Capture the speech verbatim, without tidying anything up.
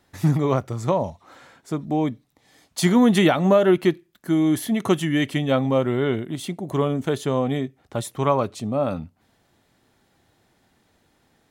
있는 것 같아서 그래서 뭐 지금은 이제 양말을 이렇게 그 스니커즈 위에 긴 양말을 신고 그런 패션이 다시 돌아왔지만